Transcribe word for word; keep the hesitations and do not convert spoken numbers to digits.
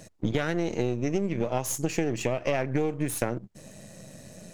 Yani, eee, dediğim gibi aslında şöyle bir şey var. Eğer gördüysen